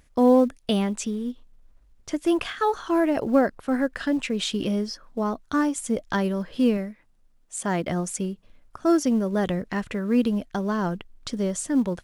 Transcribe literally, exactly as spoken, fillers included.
Old auntie, to think how hard at work for her country she is, while I sit idle here," sighed Elsie, closing the letter after reading it aloud to the assembled